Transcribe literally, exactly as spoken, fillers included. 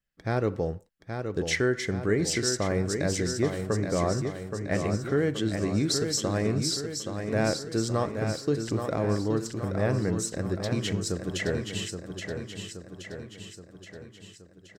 Compatible. The Church embraces science as a gift from God and encourages the use of science that does not conflict with our Lord's commandments and the teachings of the Church.